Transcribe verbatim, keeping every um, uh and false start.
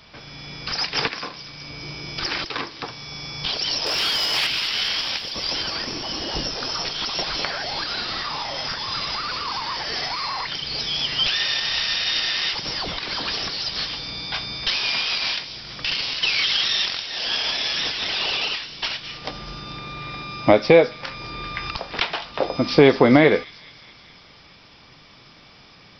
That's it. Let's see if we made it.